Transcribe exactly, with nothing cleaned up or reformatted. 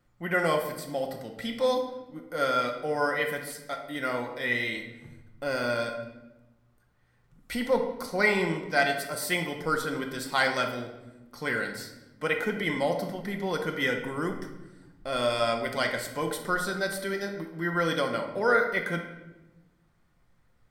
We don't know if it's multiple people uh, or if it's, uh, you know, a... Uh, people claim that it's a single person with this high-level clearance, but it could be multiple people. It could be a group uh, with, like, a spokesperson that's doing it. We really don't know. Or it could...